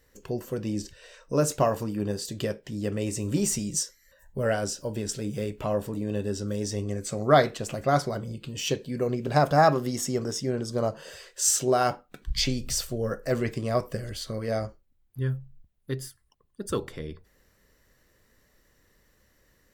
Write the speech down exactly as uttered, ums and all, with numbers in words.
pulled for these less powerful units to get the amazing V Cs. Whereas obviously a powerful unit is amazing in its own right, just like last one. I mean, you can shit, you don't even have to have a V C, and this unit is gonna slap cheeks for everything out there. So yeah. Yeah. It's it's okay.